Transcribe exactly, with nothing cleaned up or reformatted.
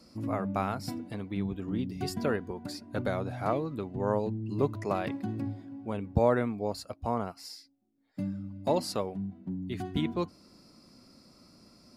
of our past, and we would read history books about how the world looked like when boredom was upon us. Also, if people